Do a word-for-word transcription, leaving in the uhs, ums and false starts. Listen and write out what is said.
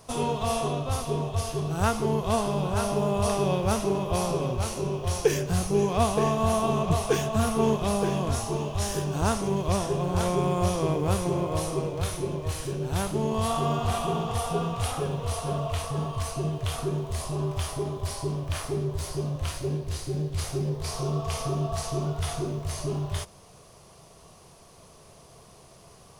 Amo, amo, amo, amo, amo, amo, amo.